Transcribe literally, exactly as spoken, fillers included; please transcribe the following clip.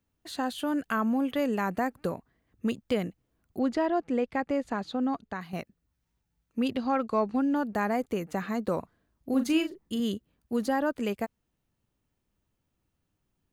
ᱥᱟᱥᱚᱱ ᱟᱢᱚᱞ ᱨᱮ ᱞᱟᱫᱟᱠᱷ ᱫᱚ ᱢᱤᱫᱴᱟᱝ ᱩᱡᱟᱨᱚᱛ ᱞᱮᱠᱟᱛᱮ ᱥᱟᱥᱚᱱᱚᱜ ᱛᱟᱦᱮᱸᱫ, ᱢᱤᱫᱦᱚᱲ ᱜᱚᱵᱷᱚᱨᱱᱚᱨ ᱫᱟᱨᱟᱭᱛᱮ ᱡᱟᱦᱟᱸᱭ ᱫᱚ ᱩᱡᱤᱨᱼ ᱤ ᱩᱡᱟᱨᱚᱛ ᱞᱮᱠᱟᱛᱮ